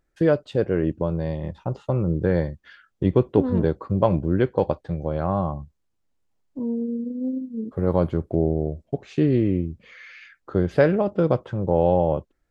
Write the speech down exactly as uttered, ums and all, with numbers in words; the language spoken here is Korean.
투야채를 이번에 샀었는데 이것도 응. 근데 금방 물릴 것 같은 거야. 음, 그래가지고 혹시 그 샐러드 같은 거